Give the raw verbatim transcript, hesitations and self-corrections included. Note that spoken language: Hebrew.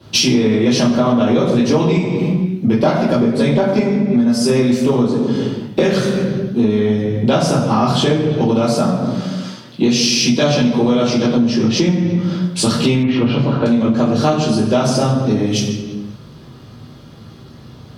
שיש שם כמה בעיות, וג'ורדי בטקטיקה, באמצעים טקטיים, מנסה לפתור את זה. איך דסה, האח של אור דסה, יש שיטה שאני קורא לה שיטת המשולשים, משחקים שלושה שחקנים על קו אחד, שזה דסה,